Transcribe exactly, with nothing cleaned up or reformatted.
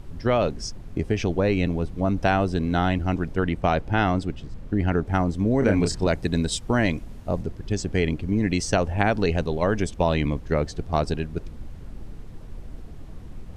drugs. The official weigh-in was one thousand nine hundred thirty-five pounds, which is three hundred pounds more than was collected in the spring. Of the participating communities, South Hadley had the largest volume of drugs deposited with